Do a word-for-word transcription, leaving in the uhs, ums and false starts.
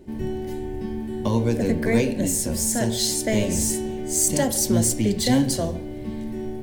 Over the greatness of such space, steps must be gentle.